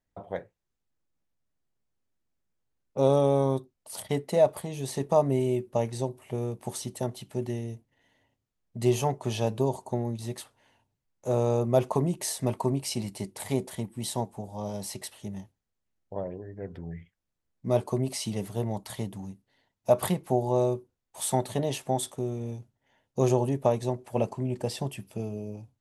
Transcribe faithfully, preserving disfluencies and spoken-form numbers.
après. Euh, Traiter après, je sais pas, mais par exemple, euh, pour citer un petit peu des, des gens que j'adore, comment ils expriment. Euh, Malcolm X, Malcolm X, il était très très puissant pour euh, s'exprimer. Ouais, il est doué. Malcolm X, il est vraiment très doué. Après, pour, euh, pour s'entraîner, je pense que aujourd'hui, par exemple, pour la communication, tu peux.